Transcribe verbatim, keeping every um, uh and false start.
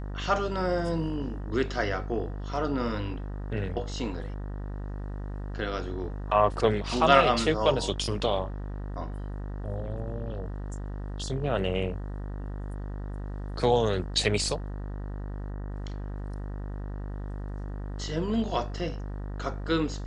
하루는 무에타이 하고 하루는 음. 복싱을 해. 그래가지고 아, 그럼 번갈아 하나의 가면서 체육관에서 둘 다. 어, 어, 신기하네. 그거는 재밌어? 재밌는 것 같아. 가끔